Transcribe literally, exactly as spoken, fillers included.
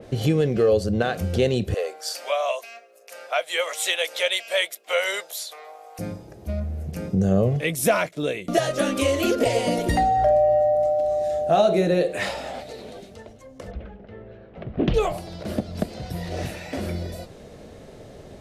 human girls and not guinea pigs. Well, have you ever seen a guinea pig's boobs? No. Exactly. The drunk guinea pig. I'll get it.